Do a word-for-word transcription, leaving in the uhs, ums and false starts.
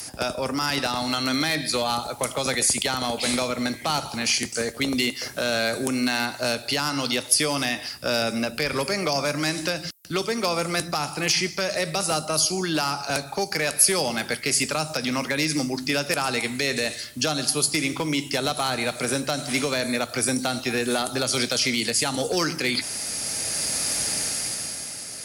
eh, ormai da un anno e mezzo a qualcosa che si chiama Open Government Partnership, e quindi eh, un eh, piano di azione eh, per l'open government. L'Open Government Partnership è basata sulla eh, co-creazione, perché si tratta di un organismo multilaterale che vede già nel suo steering committee alla pari rappresentanti di governi e rappresentanti della, della società civile. Siamo oltre il